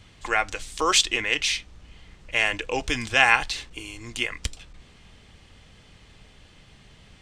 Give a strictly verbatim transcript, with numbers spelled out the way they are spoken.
grab the first image and open that in GIMP.